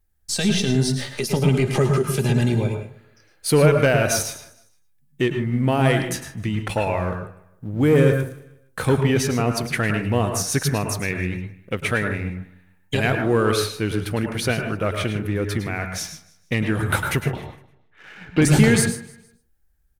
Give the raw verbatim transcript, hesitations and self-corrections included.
conversations, it's not going to be appropriate for them anyway. So at best, it might be par with copious amounts of training, months, six months maybe, of training. And at worst, there's a twenty percent reduction in V O two max, and you're uncomfortable. But here's